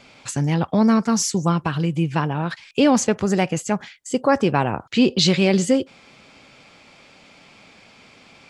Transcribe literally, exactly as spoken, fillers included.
personnel, on entend souvent parler des valeurs et on se fait poser la question, c'est quoi tes valeurs? Puis j'ai réalisé